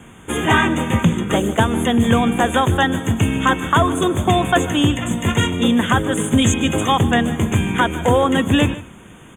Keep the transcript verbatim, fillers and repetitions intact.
Den ganzen Lohn versoffen, hat Haus und Hof verspielt. Ihn hat es nicht getroffen, hat ohne Glück